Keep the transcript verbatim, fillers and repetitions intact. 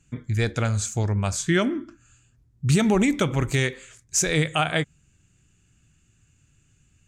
y de transformación bien bonito, porque se, eh,